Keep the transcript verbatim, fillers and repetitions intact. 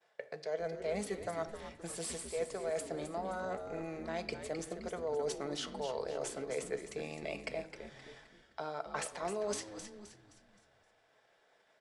Jordan, tenisicama sam se sjetila, ja sam imala Nike-ce, mislim prvo u osnovnoj školi, osamdeset i neke, a, a stalno